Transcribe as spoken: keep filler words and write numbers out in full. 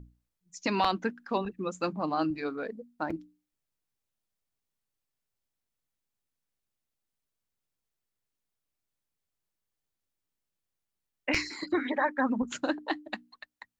İşte mantık konuşmasın falan diyor böyle sanki. Bir dakika nasıl?